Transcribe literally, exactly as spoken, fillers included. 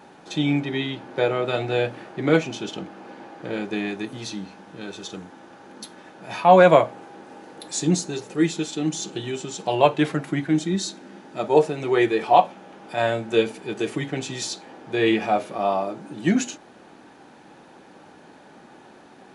seem to be better than the immersion system, uh, the, the easy uh, system. However, since the three systems uses a lot different frequencies, uh, both in the way they hop and the, the frequencies they have uh, used,